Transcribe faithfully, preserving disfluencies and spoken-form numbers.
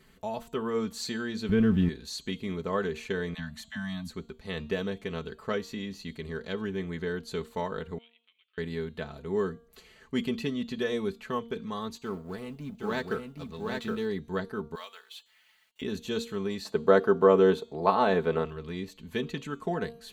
off-the-road series of interviews, speaking with artists sharing their experience with the pandemic and other crises. You can hear everything we've aired so far at hawaii public radio dot org. We continue today with trumpet monster Randy Brecker Randy of the Brecker. legendary Brecker Brothers. He has just released the Brecker Brothers live and unreleased vintage recordings.